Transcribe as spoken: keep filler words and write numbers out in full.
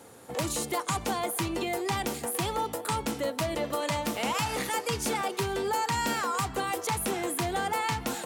Uchta opa singillar sevib qopti bir bola. Ey Xadicha gullala, opachasi zilola,